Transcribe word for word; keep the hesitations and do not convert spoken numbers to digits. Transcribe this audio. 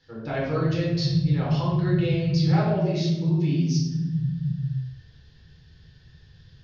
Divergent, you know, Hunger Games. You have all these movies